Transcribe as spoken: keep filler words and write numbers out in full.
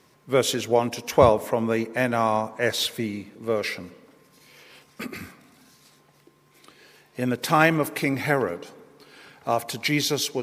verses one to twelve from the N R S V version. In the time of King Herod, after Jesus was